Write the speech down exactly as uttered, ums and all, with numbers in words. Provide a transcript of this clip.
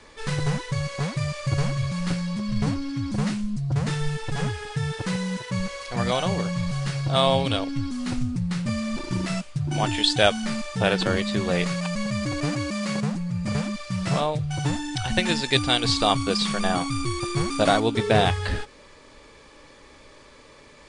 And we're going over. Oh no. Watch your step, but it's already too late. Well, I think this is a good time to stop this for now. But I will be back.